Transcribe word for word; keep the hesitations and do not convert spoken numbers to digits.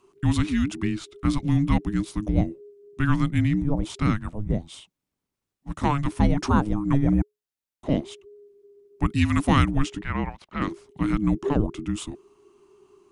It was a huge beast as it loomed up against the glow, bigger than any mortal stag ever was. The kind of fellow traveler no one would cost. But even if I had wished to get out of its path, I had no power to do so.